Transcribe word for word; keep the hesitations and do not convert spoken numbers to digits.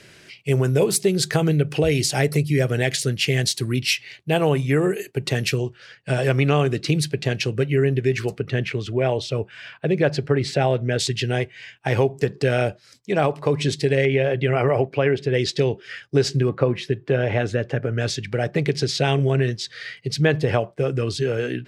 And when those things come into place, I think you have an excellent chance to reach not only your potential, uh, I mean, not only the team's potential, but your individual potential as well. So I think that's a pretty solid message. And I, I hope that, uh, you know, I hope coaches today, uh, you know, I hope players today still listen to a coach that uh, has that type of message. But I think it's a sound one, and it's it's meant to help the, those uh,